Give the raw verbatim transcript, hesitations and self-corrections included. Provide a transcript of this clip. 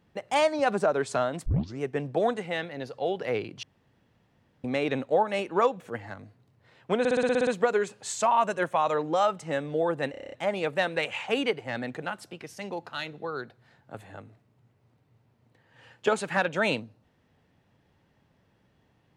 than any of his other sons. He had been born to him in his old age. He made an ornate robe for him. When his brothers saw that their father loved him more than any of them, they hated him and could not speak a single kind word of him. Joseph had a dream.